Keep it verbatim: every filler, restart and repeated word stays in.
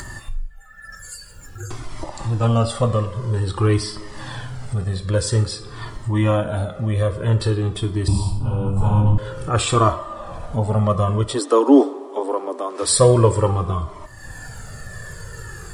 With Allah's fadl, with His grace, with His blessings, we are uh, we have entered into this uh, Ashra of Ramadan, which is the ruh of Ramadan, the soul of Ramadan.